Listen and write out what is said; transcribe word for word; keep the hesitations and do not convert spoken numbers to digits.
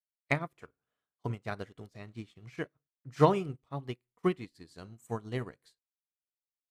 after 后面加的是动词 ing 形式 drawing public criticism for lyrics